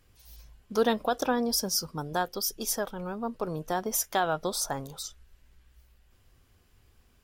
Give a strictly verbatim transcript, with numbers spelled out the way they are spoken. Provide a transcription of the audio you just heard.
Duran cuatro años en sus mandatos y se renuevan por mitades cada dos años.